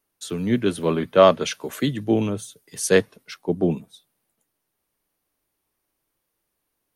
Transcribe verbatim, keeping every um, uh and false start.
Sun gnüdas valütadas sco fich bunas e set sco bunas.